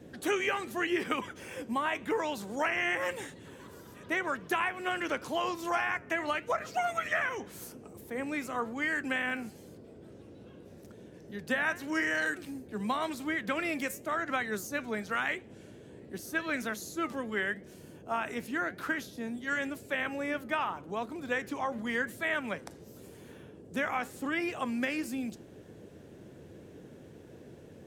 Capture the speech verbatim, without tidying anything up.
Too young for you. My girls ran. They were diving under the clothes rack. They were like, what is wrong with you? Families are weird, man. Your dad's weird. Your mom's weird. Don't even get started about your siblings, right? Your siblings are super weird. Uh, if you're a Christian, you're in the family of God. Welcome today to our weird family. There are three amazing